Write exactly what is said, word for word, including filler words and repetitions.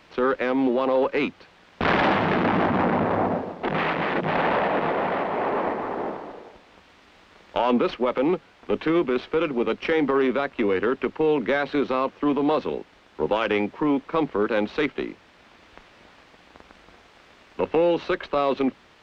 Sir M one oh eight. On this weapon, the tube is fitted with a chamber evacuator to pull gases out through the muzzle, providing crew comfort and safety. The full six thousand